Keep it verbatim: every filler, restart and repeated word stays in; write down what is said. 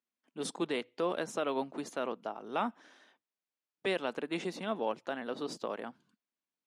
Lo scudetto è stato conquistato dalla per la tredicesima volta nella sua storia.